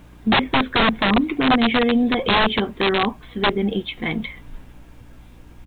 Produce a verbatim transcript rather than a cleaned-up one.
This was confirmed by measuring the age of the rocks within each bend.